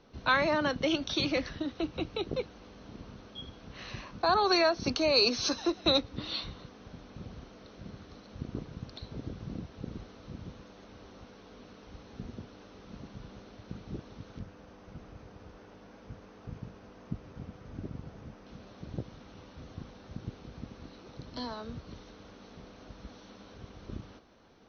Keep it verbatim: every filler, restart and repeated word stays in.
Ariana, thank you. I don't think that's the case. um